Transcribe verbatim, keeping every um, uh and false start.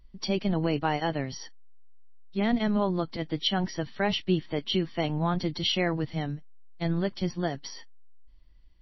taken away by others. Yan Mo looked at the chunks of fresh beef that Zhu Feng wanted to share with him, and licked his lips.